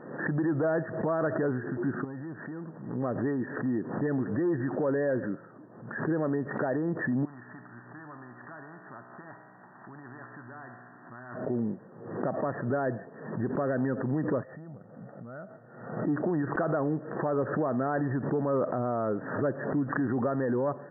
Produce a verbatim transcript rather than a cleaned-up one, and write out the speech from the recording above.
Possibilidade para que as instituições de ensino, uma vez que temos desde colégios extremamente carentes e municípios extremamente carentes, até universidades, né, com capacidade de pagamento muito acima, né, e com isso cada um faz a sua análise e toma as atitudes que julgar melhor.